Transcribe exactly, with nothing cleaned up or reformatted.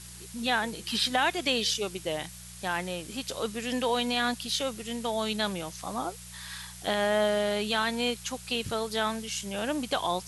Yani kişiler de değişiyor bir de. Yani hiç öbüründe oynayan kişi öbüründe oynamıyor falan. Ee, Yani çok keyif alacağını düşünüyorum. Bir de altı